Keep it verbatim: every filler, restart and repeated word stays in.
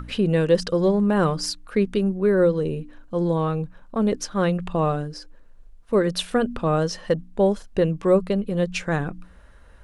he noticed a little mouse creeping wearily along on its hind paws, for its front paws had both been broken in a trap.